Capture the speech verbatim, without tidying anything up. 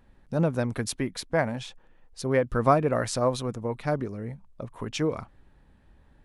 None of them could speak Spanish, so we had provided ourselves with a vocabulary of Quichua.